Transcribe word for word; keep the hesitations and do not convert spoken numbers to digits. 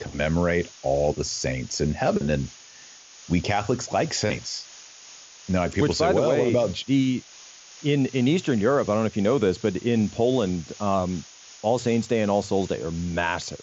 commemorate all the saints in heaven. And we Catholics like saints. Now, people Which, say, by well, the way, what about the in in Eastern Europe? I don't know if you know this, but in Poland, um, All Saints Day and All Souls Day are massive.